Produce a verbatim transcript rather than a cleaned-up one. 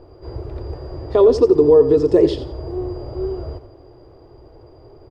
Hell, let's look at the word visitation.